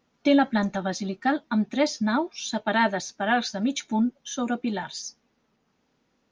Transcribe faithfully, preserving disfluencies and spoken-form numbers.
Té la planta basilical amb tres naus separades per arcs de mig punt sobre pilars.